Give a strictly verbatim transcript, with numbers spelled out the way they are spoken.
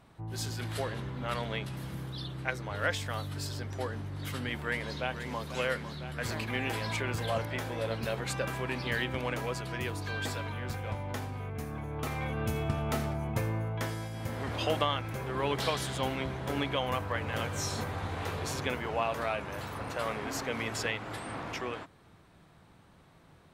This is important not only as my restaurant, this is important for me bringing it back to Montclair as a community. I'm sure there's a lot of people that have never stepped foot in here, even when it was a video store seven years ago. Hold on, the roller coaster's only only going up right now. It's this is gonna be a wild ride, man. I'm telling you, this is gonna be insane, truly.